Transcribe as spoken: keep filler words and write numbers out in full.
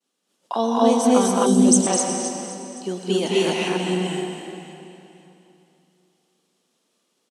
Always on Opera's presence, you'll be a happy man.